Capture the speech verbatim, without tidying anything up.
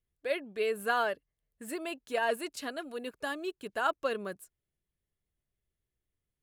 پیٹھ بیزار ز مےٚ کیازِ چھنہٕ وُنیُک تام یہ کتاب پٔرمٕژ۔